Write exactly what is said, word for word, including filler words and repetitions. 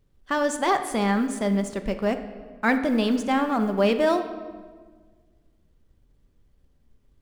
"How is that, Sam?" said Mister Pickwick. "Aren't the names down on the waybill?"